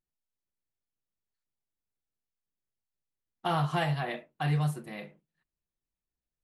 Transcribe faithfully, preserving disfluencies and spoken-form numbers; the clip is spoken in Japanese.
あ、はいはい、ありますね。